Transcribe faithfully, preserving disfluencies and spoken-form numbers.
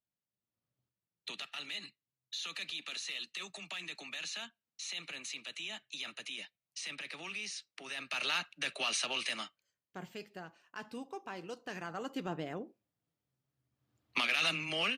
Totalment. Sóc aquí per ser el teu company de conversa, sempre en simpatia i empatia. Sempre que vulguis, podem parlar de qualsevol tema. Perfecte. A tu, Copilot, t'agrada la teva veu? M'agrada molt